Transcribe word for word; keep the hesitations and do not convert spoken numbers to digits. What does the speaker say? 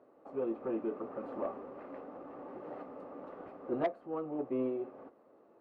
It's really pretty good for Prince Love. The next one will be